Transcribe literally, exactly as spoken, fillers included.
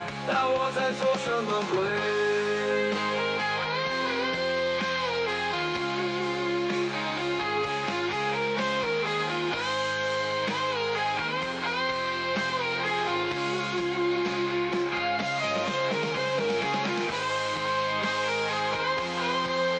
但我在做什么鬼？